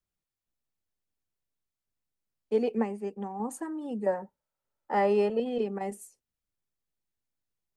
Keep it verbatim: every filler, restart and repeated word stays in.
Ele, mas ele, nossa, amiga. Aí ele, mas